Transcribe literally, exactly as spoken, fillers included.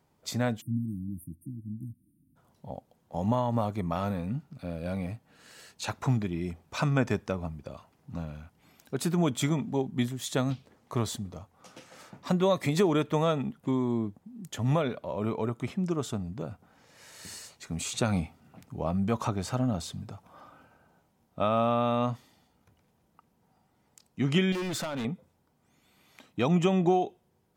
지난 주말에 어, 어마어마하게 많은 예, 양의 작품들이 판매됐다고 합니다. 네. 어쨌든 뭐 지금 뭐 미술 시장은 그렇습니다. 한동안 굉장히 오랫동안 그 정말 어려, 어렵고 힘들었었는데 지금 시장이 완벽하게 살아났습니다. 아, 육일일사 님 영종고